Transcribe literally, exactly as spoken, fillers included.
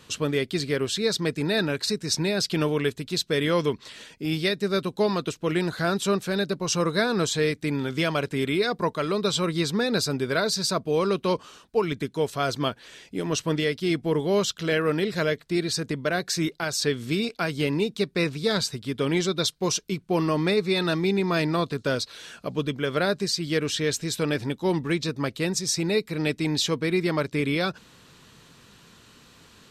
Ομοσπονδιακής Γερουσίας με την έναρξη της νέας κοινοβουλευτικής περίοδου. Η ηγέτιδα του κόμματος Πολίν Χάντσον φαίνεται πως οργάνωσε την διαμαρτυρία, προκαλώντας οργισμένες αντιδράσεις από όλο το πολιτικό φάσμα. Η Ομοσπονδιακή Υπουργός Κλέρ Ονίλ χαρακτήρισε την πράξη ασεβή, αγενή και παιδιάστικη, τονίζοντας πως υπονομεύει ένα μήνυμα ενότητας. Από την πλευρά της, η γερουσιαστής των Εθνικών Μπρίτζετ Μακένζι συνέκρινε την σιωπηρή διαμαρτυρία